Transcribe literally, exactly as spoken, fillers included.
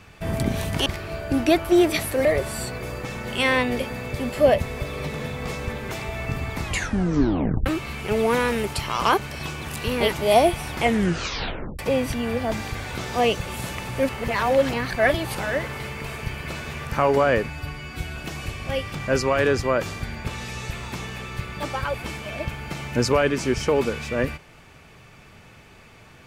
You get these fillers and you put two and one on the top, and like this, and is you have like there's now when you hardly fart. How wide? Like as wide as what? About this. As wide as your shoulders, right?